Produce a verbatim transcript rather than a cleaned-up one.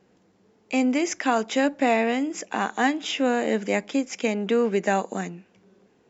in this culture parents are unsure if their kids can do without one